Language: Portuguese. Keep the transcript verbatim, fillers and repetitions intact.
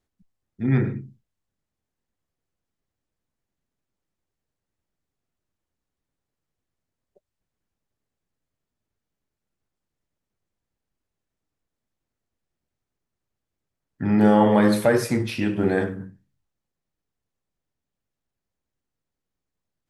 Hum, não, mas faz sentido, né?